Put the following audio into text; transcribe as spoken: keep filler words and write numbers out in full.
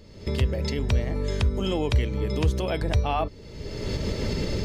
के बैठे हुए हैं उन लोगों के लिए। दोस्तों अगर आप